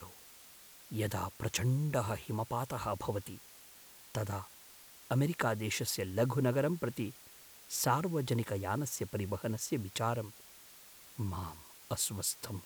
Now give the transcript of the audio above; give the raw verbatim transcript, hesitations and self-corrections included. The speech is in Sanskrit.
यदा प्रचण्डः हिमपातः भवति तदा अमेरिकादेशस्य लघुनगरं प्रति सार्वजनिकयानस्य परिवहनस्य विचारं माम् अस्वस्थम्।